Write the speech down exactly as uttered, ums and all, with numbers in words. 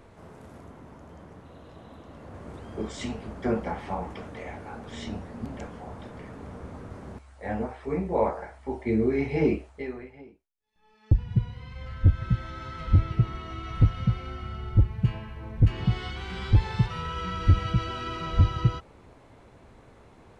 Eu sinto tanta falta dela, eu sinto muita falta dela. Ela foi embora, porque eu errei, eu errei.